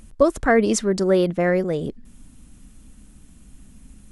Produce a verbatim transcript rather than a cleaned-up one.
Both parties were delayed very late.